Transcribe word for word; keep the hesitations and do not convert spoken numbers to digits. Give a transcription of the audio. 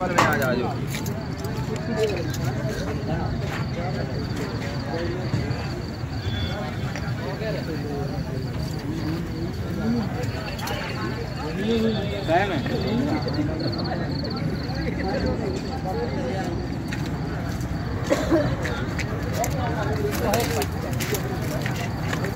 में आ जा जो है